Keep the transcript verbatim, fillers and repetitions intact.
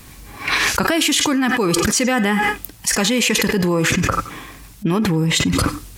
Какая еще школьная повесть? Про тебя, да? Скажи еще, что ты двоечник. Ну, двоечник.